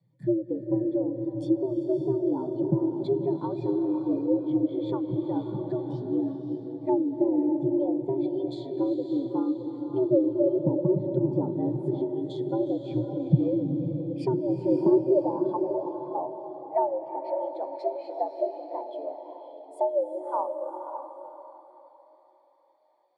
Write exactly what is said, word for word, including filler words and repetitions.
可以给观众提供一个像鸟一般真正翱翔于纽约城市上空的空中体验，让你在地面三十英尺高的地方，面对一个一百八十度角的四十英尺高的穹顶投影，上面是发热的航空顶楼，让人产生一种真实的飞行感觉。三月一号。